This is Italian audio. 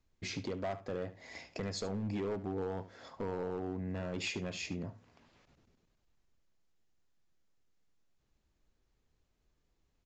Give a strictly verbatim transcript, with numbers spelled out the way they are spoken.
riusciti a battere, che ne so, un Gyobu o, o un Ishin-Ashina.